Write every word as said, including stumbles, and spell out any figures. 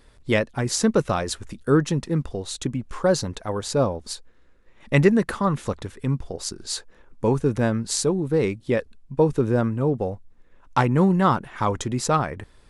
Yet I sympathize with the urgent impulse to be present ourselves. And in the conflict of impulses, both of them so vague, yet both of them noble, I know not how to decide.